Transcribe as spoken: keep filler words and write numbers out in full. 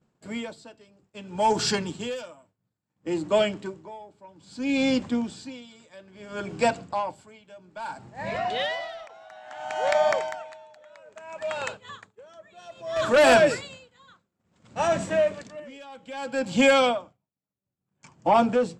we are setting in motion here is going to go from sea to sea, and we will get our freedom back. Yeah. Friends, we are gathered here on this